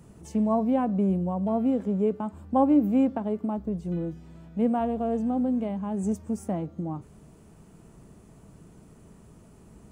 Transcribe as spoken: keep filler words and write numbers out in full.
Si moi envie habiller, moi envie rire, moi envie vivre pareil que moi tout le monde. Mais malheureusement, je gagne dix pour cent moi.